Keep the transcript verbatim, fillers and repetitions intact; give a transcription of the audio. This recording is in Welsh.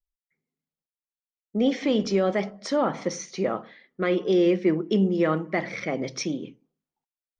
Ni pheidiodd eto â thystio mai ef yw union berchen y tŷ.